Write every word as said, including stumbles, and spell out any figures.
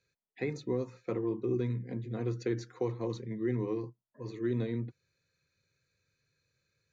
Haynesworth Federal Building and United States Courthouse in Greenville was renamed.